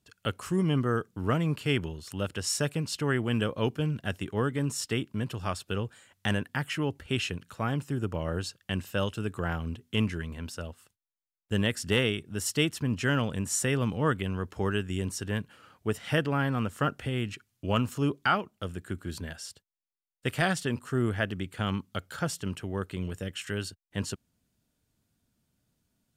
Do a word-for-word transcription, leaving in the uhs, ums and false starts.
A crew member running cables left a second-story window open at the Oregon State Mental Hospital, and an actual patient climbed through the bars and fell to the ground, injuring himself. The next day, the Statesman Journal in Salem, Oregon, reported the incident with headline on the front page, "One flew out of the cuckoo's nest." The cast and crew had to become accustomed to working with extras and support.